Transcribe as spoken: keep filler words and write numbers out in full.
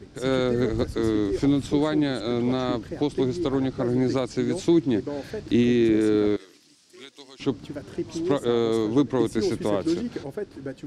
Фінансування на послуги сторонніх організацій відсутні, і для того, щоб виправити ситуацію.